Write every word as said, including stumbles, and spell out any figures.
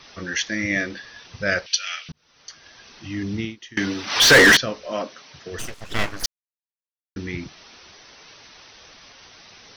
understand that uh, you need to set yourself up for to meet